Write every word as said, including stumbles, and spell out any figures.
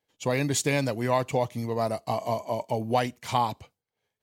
So I understand that we are talking about a, a, a, a white cop